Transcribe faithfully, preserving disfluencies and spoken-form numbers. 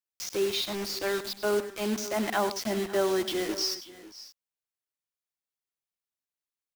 Station serves both Ince and Elton villages.